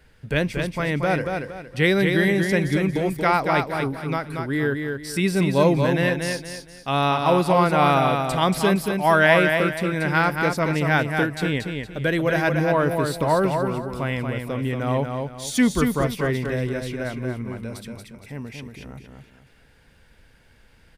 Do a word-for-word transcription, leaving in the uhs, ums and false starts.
Bench, Bench was playing, was playing better. better. Jalen Green and Sengun both got, got like, like not career, career season, season low, low minutes. minutes. Uh, I was on uh, Thompson's R A, thirteen and a half. Guess how many he had? thirteen. I bet he would have had more if his stars were playing with him, you know. Super frustrating day yesterday. I'm moving my desk too much. My camera's shaking around.